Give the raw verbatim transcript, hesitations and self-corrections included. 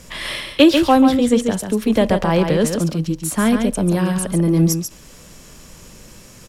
Ich, ich freue mich riesig, dass du wieder dabei bist und dir die Zeit jetzt am Jahresende nimmst,